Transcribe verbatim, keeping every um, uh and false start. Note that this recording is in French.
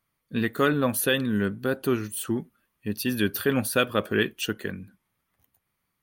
L'école enseigne le battojutsu et utilise de très longs sabres appelés choken.